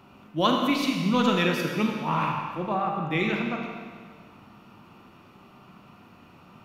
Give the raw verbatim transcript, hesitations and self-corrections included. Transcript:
원핏이 무너져 내렸어요. 그럼 와, 거봐. 그럼 내일 한 바퀴